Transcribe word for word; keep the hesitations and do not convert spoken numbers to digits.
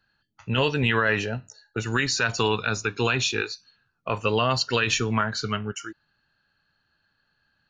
Northern Eurasia was resettled as the glaciers of the last glacial maximum retreat.